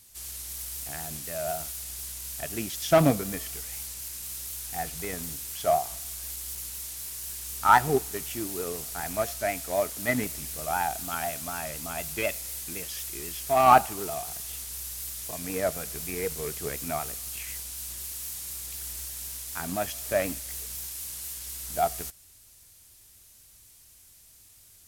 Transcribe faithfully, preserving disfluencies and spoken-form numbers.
And uh, at least some of the mystery has been solved. I hope that you will. I must thank all many people. I, my my my debt list is far too large for me ever to be able to acknowledge. I must thank Doctor